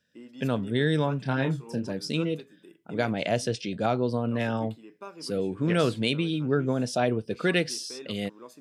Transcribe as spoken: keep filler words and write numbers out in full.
It's been a very long time since I've seen it. I've got my S S G goggles on now, so who knows, maybe we're going to side with the critics and